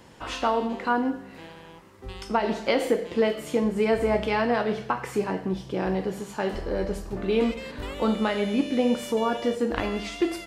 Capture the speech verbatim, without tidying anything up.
abstauben kann, weil ich esse Plätzchen sehr, sehr gerne, aber ich backe sie halt nicht gerne. Das ist halt äh, das Problem. Und meine Lieblingssorte sind eigentlich Spitzbuben.